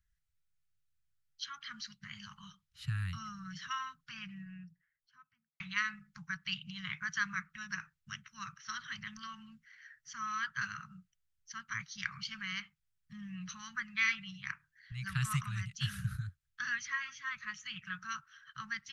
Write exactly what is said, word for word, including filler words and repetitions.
ชอบทำสูตรไหนเหรอ? ใช่ เอ่อ ชอบเป็น ชอบเป็นไก่ย่างปกตินี่แหละ ก็จะหมักด้วยแบบเหมือนพวกซอสหอยนางรม ซอส เอ่อ ซอสฝาเขียว ใช่ไหม อืม เพราะว่ามันง่ายดีอะ นี่คลแล้วกาส็สิกเลยเนี่ย เอามาจิ้ม เออ ใช่ ๆ คลาสสิก แล้วก็เอามาจิ